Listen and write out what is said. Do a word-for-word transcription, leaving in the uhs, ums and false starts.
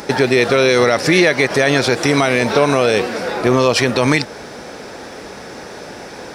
El director de geografía, que este año se estima en el entorno de, de unos doscientos mil